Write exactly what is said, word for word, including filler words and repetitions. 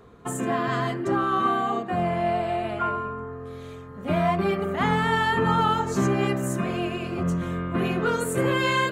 Stand obey. Then in fellowship sweet we will stand.